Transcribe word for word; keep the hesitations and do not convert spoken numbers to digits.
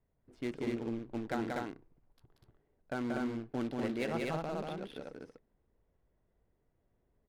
zielt um, um, um Gang. Gang. Ähm, ähm, und, und der Lehrervater, das ist